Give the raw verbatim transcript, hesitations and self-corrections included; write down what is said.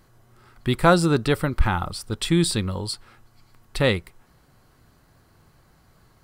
Because of the different paths the two signals take